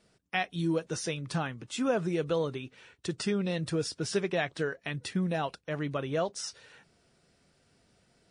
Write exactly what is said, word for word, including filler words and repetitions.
at you at the same time, but you have the ability to tune in to a specific actor and tune out everybody else.